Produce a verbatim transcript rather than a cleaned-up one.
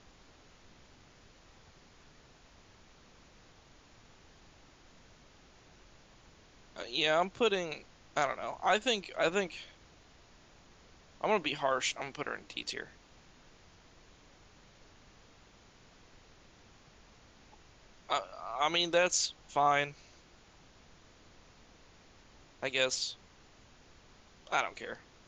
Uh, yeah, I'm putting. I don't know. I think. I think. I'm gonna be harsh. I'm gonna put her in D tier. I, I mean, that's fine. I guess. I don't care.